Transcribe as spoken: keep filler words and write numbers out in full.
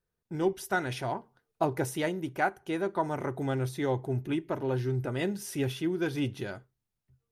No obstant això, el que s'hi ha indicat queda com a recomanació a complir per l'Ajuntament si així ho desitja.